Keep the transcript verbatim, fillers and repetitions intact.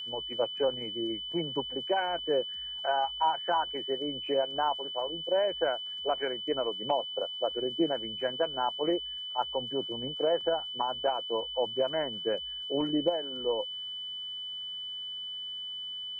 motivazioni di quintuplicate, uh, sa che se vince a Napoli fa un'impresa, la Fiorentina lo dimostra, la Fiorentina vincendo a Napoli ha compiuto un'impresa, ma ha dato ovviamente un livello